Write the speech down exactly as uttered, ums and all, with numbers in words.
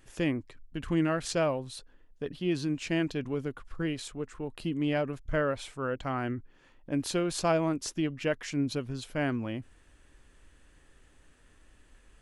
think, between ourselves, that he is enchanted with a caprice which will keep me out of Paris for a time, and so silence the objections of his family.